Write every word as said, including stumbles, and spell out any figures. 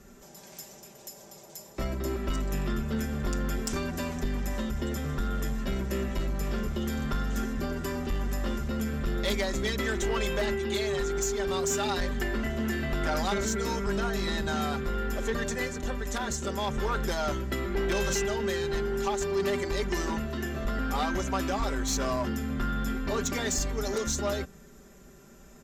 Hey guys, man here twenty back again. As you can see, I'm outside. Got a lot of snow overnight, and uh, I figured today's the perfect time since I'm off work to build a snowman and possibly make an igloo uh, with my daughter. So I'll let you guys see what it looks like.